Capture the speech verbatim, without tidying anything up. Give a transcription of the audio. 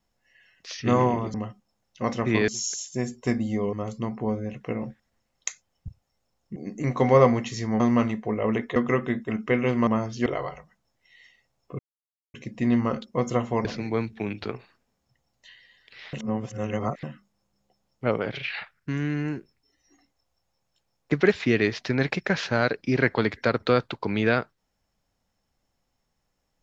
No, Sí, es ma- otra sí, forma. es, Es, es tedioso más no poder, pero incomoda muchísimo, más manipulable. Que Yo creo que el pelo es más yo la barba, porque tiene ma- otra forma es un de... buen punto. No, pues no le va. A ver. mm, ¿qué prefieres? ¿Tener que cazar y recolectar toda tu comida